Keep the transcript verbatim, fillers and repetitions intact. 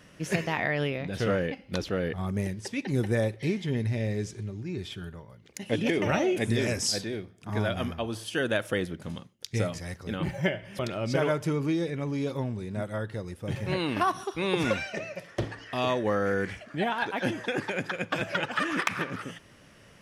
You said that earlier. That's right. That's right. Oh, man. Speaking of that, Adrian has an Aaliyah shirt on. I do. Yes. Right? I do. Yes. I do. Because oh, I, I was sure that phrase would come up. Yeah, so, exactly. You know. uh, Shout out to Aaliyah and Aaliyah only, not R. Kelly. Fuck him. Mm. Mm. A word. Yeah, I, I can.